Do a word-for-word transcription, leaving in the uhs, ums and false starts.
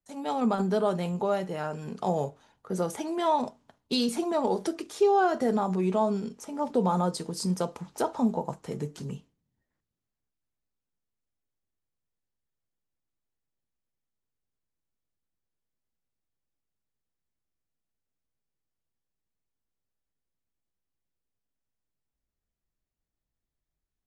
생명을 만들어낸 거에 대한, 어, 그래서 생명, 이 생명을 어떻게 키워야 되나, 뭐 이런 생각도 많아지고, 진짜 복잡한 것 같아, 느낌이.